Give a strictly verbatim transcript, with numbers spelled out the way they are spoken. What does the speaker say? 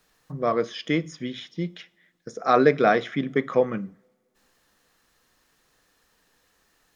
war es stets wichtig, dass alle gleich viel bekommen.